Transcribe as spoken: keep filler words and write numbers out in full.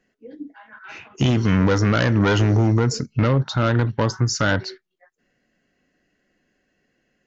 Even with night vision goggles, no target was in sight.